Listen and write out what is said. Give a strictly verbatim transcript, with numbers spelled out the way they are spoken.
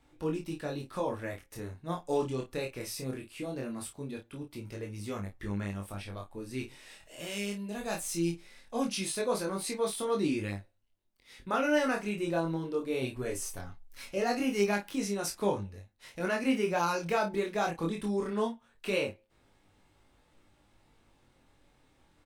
politically correct, no? Odio te che sei un ricchione, lo nascondi a tutti, in televisione più o meno faceva così. E ragazzi, oggi queste cose non si possono dire. Ma non è una critica al mondo gay questa, è la critica a chi si nasconde, è una critica al Gabriel Garco di turno che